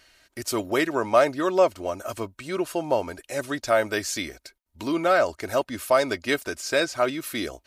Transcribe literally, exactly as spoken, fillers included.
It's a way to remind your loved one of a beautiful moment every time they see it. Blue Nile can help you find the gift that says how you feel